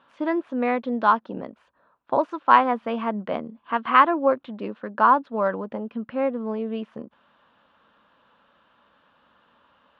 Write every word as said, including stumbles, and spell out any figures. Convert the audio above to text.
Hidden Samaritan documents, falsified as they had been, have had a work to do for God's Word within comparatively recent